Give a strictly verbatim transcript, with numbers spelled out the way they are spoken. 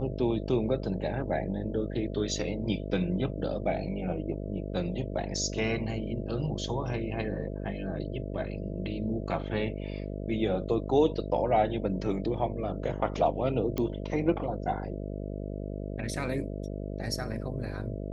tôi tôi không có tình cảm với bạn nên đôi khi tôi sẽ nhiệt tình giúp đỡ bạn, như là giúp nhiệt tình giúp bạn scan hay in ấn một số, hay hay là hay là giúp bạn đi mua cà phê. Bây giờ tôi cố tôi tỏ ra như bình thường, tôi không làm các hoạt động đó nữa, tôi thấy rất là ngại. Tại sao lại tại sao lại không làm?